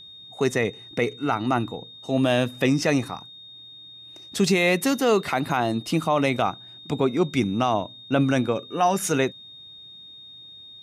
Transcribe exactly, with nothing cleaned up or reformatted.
或者被浪漫过，和我们分享一下。出去走走看看挺好的嘎，不过有病了，能不能够老实的